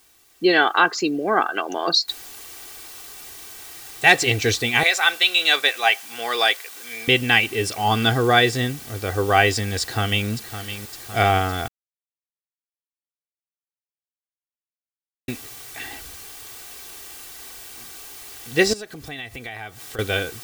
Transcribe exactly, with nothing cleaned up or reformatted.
you know, oxymoron almost. That's interesting. I guess I'm thinking of it like more like midnight is on the horizon, or the horizon is coming. It's coming. It's coming. Uh, this is a complaint I think I have for the